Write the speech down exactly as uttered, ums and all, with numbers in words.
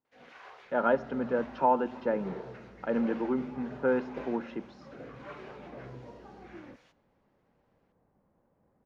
Er reiste mit der Charlotte Jane, einem der berühmten First Four Ships.